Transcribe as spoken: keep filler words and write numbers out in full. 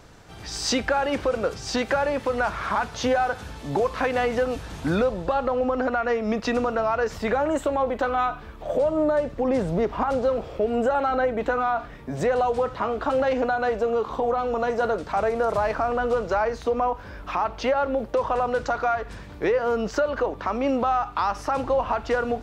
सिकारिफोरनो सिकारिफोरनो हाथियार गथायनायजों लोब्बा दंमोन होननानै मिथिनो मोन्दों आरो सिगांनि समाव बिथाङा खननै पुलिस बिफानजों हमजानानै बिथाङा जेलावबो थांखांनाय होननानै जोङो खौरां मोननाय जादों। थारैनो रायखांनांगोन जाय समाव हाथियार मुक्त खालामनो थाखाय बे ओनसोलखौ थामहिनबा आसामखौ हाथियार मुक्त